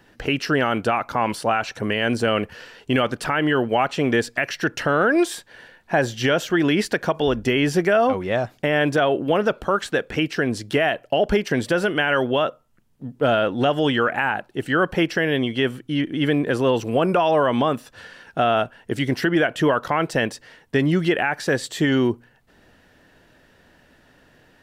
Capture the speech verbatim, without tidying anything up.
patreon.com slash command zone. You know, at the time you're watching this, Extra Turns has just released a couple of days ago. Oh, yeah. And uh, one of the perks that patrons get, all patrons, doesn't matter what uh, level you're at. If you're a patron and you give e- even as little as one dollar a month, uh, if you contribute that to our content, then you get access to